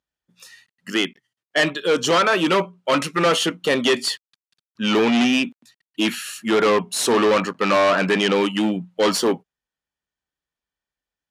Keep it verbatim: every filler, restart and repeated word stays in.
Great. And uh, Joanna, you know, entrepreneurship can get lonely if you're a solo entrepreneur, and then you know you also